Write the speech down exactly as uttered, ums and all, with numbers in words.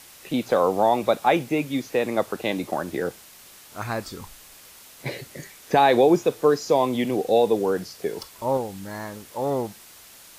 pizza are wrong, but I dig you standing up for candy corn here. I had to. Ty, what was the first song you knew all the words to? Oh, man. Oh,